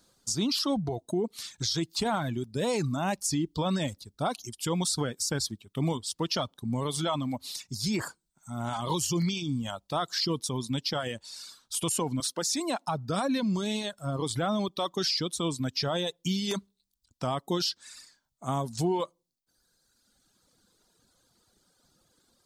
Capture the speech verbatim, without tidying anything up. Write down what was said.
З іншого боку, життя людей на цій планеті, так, і в цьому всесвіті. Тому спочатку ми розглянемо їх розуміння, так, що це означає стосовно спасіння, а далі ми розглянемо також, що це означає і також в